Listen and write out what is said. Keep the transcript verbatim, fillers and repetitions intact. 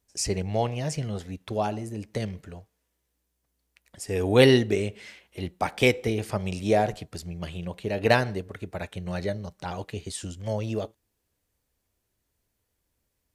ceremonias y en los rituales del templo. Se devuelve el paquete familiar, que pues me imagino que era grande, porque para que no hayan notado que Jesús no iba